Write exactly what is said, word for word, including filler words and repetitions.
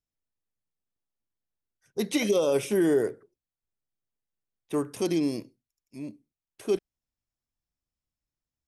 哎，这个是就是特定嗯